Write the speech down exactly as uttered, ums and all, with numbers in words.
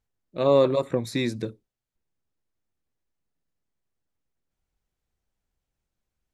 اه، اللي هو في رمسيس ده.